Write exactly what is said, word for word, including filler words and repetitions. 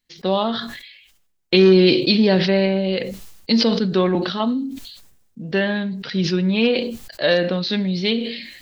histoire et il y avait une sorte d'hologramme d'un prisonnier euh, dans ce musée